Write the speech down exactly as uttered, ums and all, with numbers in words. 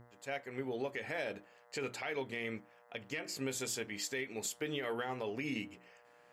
Tech, and we will look ahead to the title game against Mississippi State, and we'll spin you around the league